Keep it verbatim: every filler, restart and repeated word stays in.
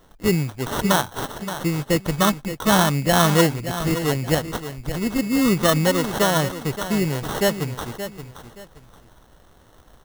Things were snapped, so that they could not climb down over the crippling jet. We could use our metal skies for cleaner seconds.